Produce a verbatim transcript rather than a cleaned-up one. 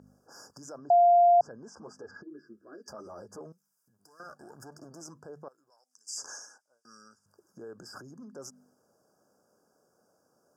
Dieser Mechanismus der chemischen Weiterleitung, der wird in diesem Paper überhaupt nicht äh, beschrieben. Das